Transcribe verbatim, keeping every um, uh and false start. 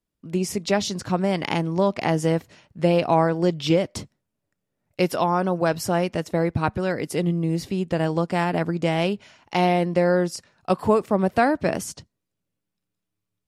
these suggestions come in and look as if they are legit. It's on a website that's very popular. It's in a news feed that I look at every day. And there's a quote from a therapist.